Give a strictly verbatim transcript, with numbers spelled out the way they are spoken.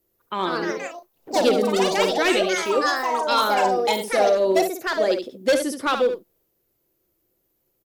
Um, given the driving issue. Um, and so, this is probably, like, this is probably,